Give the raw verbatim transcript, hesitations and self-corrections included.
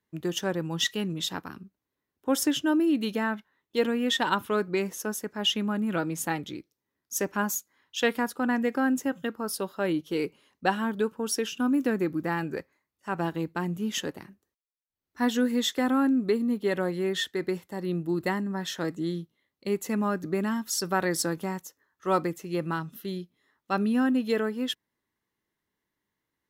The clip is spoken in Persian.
دچار مشکل می شوم. پرسشنامه دیگر گرایش افراد به احساس پشیمانی را می سنجید. سپس شرکت کنندگان طبق پاسخهایی که به هر دو پرسشنامه داده بودند طبقه بندی شدند. پژوهشگران بین گرایش به بهترین بودن و شادی، اعتماد به نفس و رضایت، رابطه منفی و میان گرایش